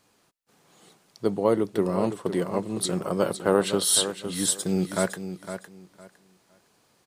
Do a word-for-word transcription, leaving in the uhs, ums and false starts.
The boy looked around for the ovens and other apparatus used in ag